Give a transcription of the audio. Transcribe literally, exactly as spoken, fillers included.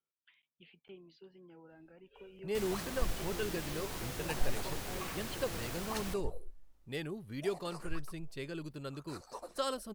gifite imisozi nyaburanga ariko నేను ఉంటున్న hotel గదిలో ఇంటర్నెట్ కనెక్షన్ ఎంత వేగంగా ఉందో నేను వీడియో కాన్ఫరెన్సింగ్ చేయగలుగుతున్నందుకు చాలా